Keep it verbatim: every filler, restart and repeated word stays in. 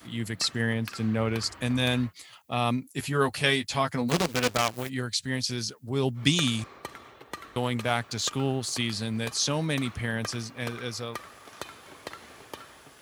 you've experienced and noticed. And then um, if you're okay talking a little bit about what your experiences will be going back to school season, that so many parents, as, as a